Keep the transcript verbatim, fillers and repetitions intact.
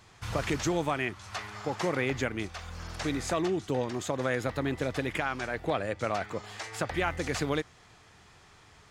qualche giovane può correggermi, quindi saluto, non so dov'è esattamente la telecamera e qual è, però ecco, sappiate che se volete